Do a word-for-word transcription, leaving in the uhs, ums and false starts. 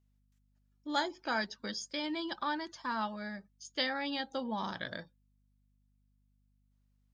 Lifeguards were standing on a tower, staring at the water.